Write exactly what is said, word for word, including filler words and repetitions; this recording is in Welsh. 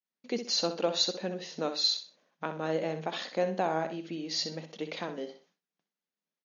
guto dros y penwythnos, a mae e'n fachgen da i fi sy'n medru canu.